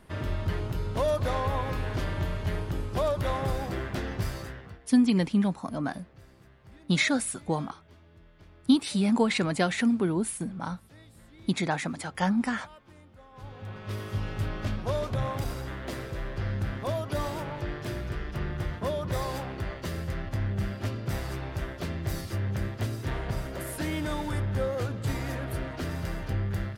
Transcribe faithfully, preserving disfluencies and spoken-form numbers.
尊敬的听众朋友们，你社死过吗？你体验过什么叫生不如死吗？你知道什么叫尴尬？